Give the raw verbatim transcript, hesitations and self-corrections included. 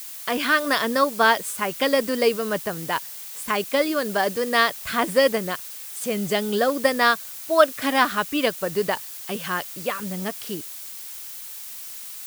ꯑꯩꯍꯥꯛꯅ ꯑꯅꯧꯕ ꯁꯥꯏꯀꯜ ꯑꯗꯨ ꯂꯩꯕ ꯃꯇꯝꯗ ꯁꯥꯏꯀꯜ ꯌꯣꯟꯕ ꯑꯗꯨꯅ ꯊꯥꯖꯗꯅ ꯁꯦꯟꯖꯪ ꯂꯧꯗꯅ ꯄꯣꯠ ꯈꯔ ꯍꯥꯞꯄꯤꯔꯛꯄꯗꯨꯗ ꯑꯩꯍꯥꯛ ꯌꯥꯝꯅ ꯉꯛꯈꯤ ꯫